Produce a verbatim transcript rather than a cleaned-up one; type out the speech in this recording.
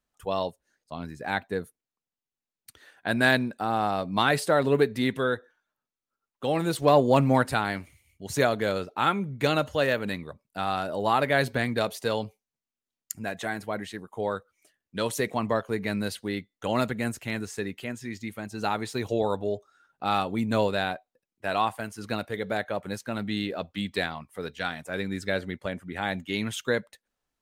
twelve, as long as he's active. And then uh, my start a little bit deeper. Going to this well one more time. We'll see how it goes. I'm going to play Evan Ingram. Uh, a lot of guys banged up still in that Giants wide receiver core. No Saquon Barkley again this week. Going up against Kansas City. Kansas City's defense is obviously horrible. Uh, we know that. That offense is going to pick it back up, and it's going to be a beatdown for the Giants. I think these guys are going to be playing from behind. Game script